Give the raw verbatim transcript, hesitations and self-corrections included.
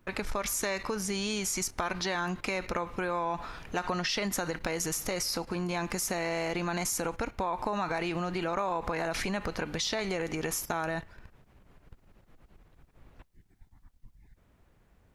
Perché forse così si sparge anche proprio la conoscenza del paese stesso, quindi anche se rimanessero per poco, magari uno di loro poi alla fine potrebbe scegliere di restare.